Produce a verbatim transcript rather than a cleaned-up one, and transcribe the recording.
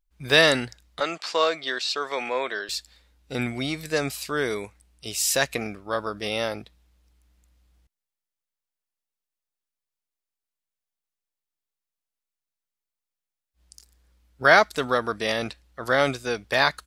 Then unplug your servo motors and weave them through a second rubber band. Wrap the rubber band around the back